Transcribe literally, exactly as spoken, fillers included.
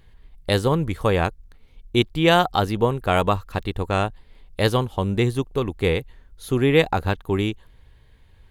এজন বিষয়াক এতিয়া আজীৱন কাৰাবাস খাটি থকা এজন সন্দেহযুক্ত লোকে ছুৰীৰে আঘাত কৰি